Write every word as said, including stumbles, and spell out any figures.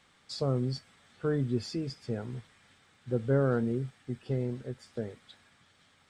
Sons predeceased him; the barony became extinct.